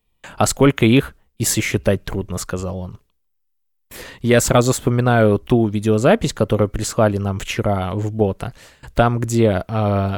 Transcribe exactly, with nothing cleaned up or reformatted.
А сколько их и сосчитать трудно, сказал он. Я сразу вспоминаю ту видеозапись, которую прислали нам вчера в бота, там, где э,